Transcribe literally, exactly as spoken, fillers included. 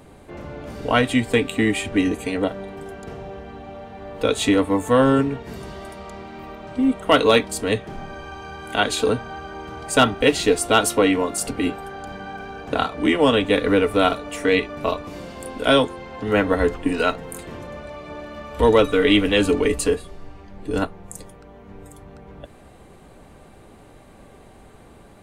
Why do you think you should be the King of Atron? Duchy of Auvergne. He quite likes me, actually. He's ambitious, that's why he wants to be that. We want to get rid of that trait, but I don't remember how to do that. Or whether there even is a way to do that.